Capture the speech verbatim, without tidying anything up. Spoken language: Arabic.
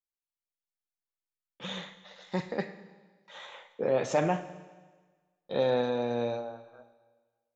آآ سَمَا، آآ